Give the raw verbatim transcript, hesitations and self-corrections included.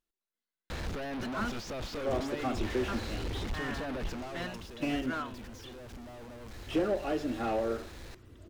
Friends and lots of stuff. So lost the concentration camps. And General Eisenhower